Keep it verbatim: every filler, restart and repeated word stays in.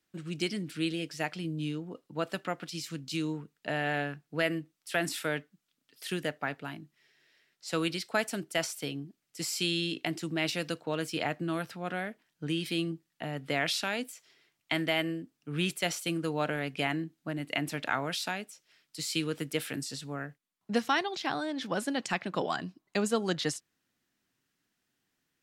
We didn't really exactly knew what the properties would do uh, when transferred through that pipeline. So we did quite some testing to see and to measure the quality at Northwater, leaving uh, their site, and then retesting the water again when it entered our site to see what the differences were. The final challenge wasn't a technical one. It was a logistic.